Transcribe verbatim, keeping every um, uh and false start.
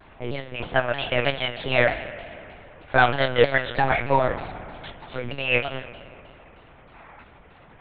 Using some of the images here from the different stock boards for being